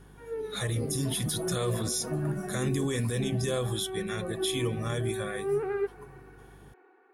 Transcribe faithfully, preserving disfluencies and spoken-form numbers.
hari byinshi tutavuze, kandi wenda n'ibyavuzwe nta gaciro mwabihaye.